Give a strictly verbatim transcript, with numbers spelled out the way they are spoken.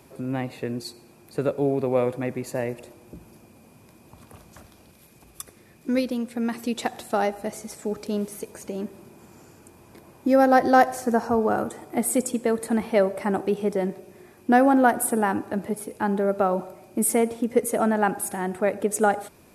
the nations, so that all the world may be saved. I'm reading from Matthew chapter five, verses fourteen to sixteen. You are like lights for the whole world. A city built on a hill cannot be hidden. No one lights a lamp and puts it under a bowl. Instead, he puts it on a lampstand where it gives light